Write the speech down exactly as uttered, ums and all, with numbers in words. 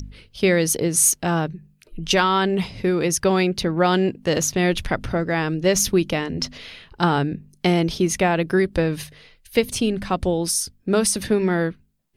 here is is uh, John, who is going to run this marriage prep program this weekend, um, and he's got a group of fifteen couples, most of whom are